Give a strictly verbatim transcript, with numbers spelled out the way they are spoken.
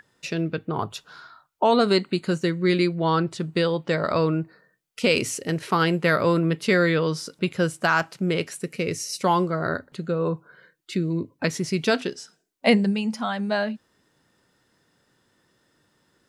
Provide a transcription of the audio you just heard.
but not all of it, because they really want to build their own case and find their own materials, because that makes the case stronger to go to I C C judges. In the meantime, uh,